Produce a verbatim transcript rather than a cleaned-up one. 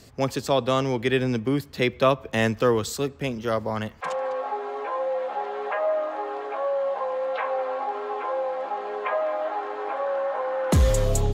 Once it's all done, we'll get it in the booth, taped up, and throw a slick paint job on it.